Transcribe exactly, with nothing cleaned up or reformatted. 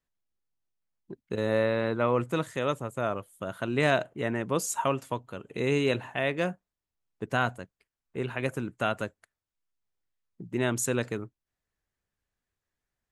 آه، لو قلت لك خيارات هتعرف. خليها يعني، بص حاول تفكر ايه هي الحاجة بتاعتك، ايه الحاجات اللي بتاعتك. اديني امثلة كده.